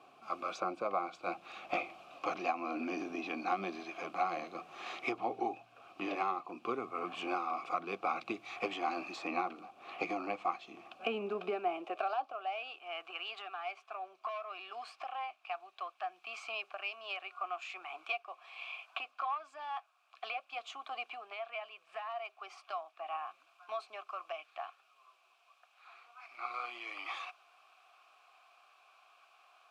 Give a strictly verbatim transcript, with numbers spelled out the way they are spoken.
abbastanza vasta, e parliamo del mese di gennaio, mese di febbraio, ecco, che poi oh, bisognava comporre, però bisognava fare le parti e bisognava insegnarle, e che non è facile. E indubbiamente, tra l'altro lei eh, dirige, maestro, un coro illustre che ha avuto tantissimi premi e riconoscimenti. Ecco, che cosa le è piaciuto di più nel realizzare quest'opera, Monsignor Corbetta? No, io...